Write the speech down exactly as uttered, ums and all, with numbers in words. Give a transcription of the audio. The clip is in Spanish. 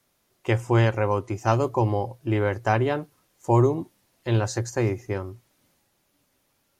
Que fue rebautizado como Libertarian Forum en la sexta edición.